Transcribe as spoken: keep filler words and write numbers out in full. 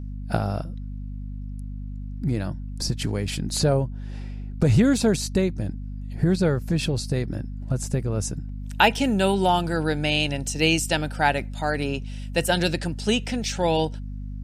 uh, you know, situation. So, but here's her statement. Here's our official statement. Let's take a listen. I can no longer remain in today's Democratic Party that's under the complete control